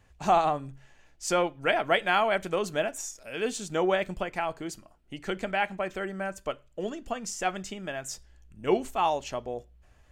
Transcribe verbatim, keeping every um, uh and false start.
Um, so, yeah, right now, after those minutes, there's just no way I can play Kyle Kuzma. He could come back and play thirty minutes, but only playing seventeen minutes, no foul trouble.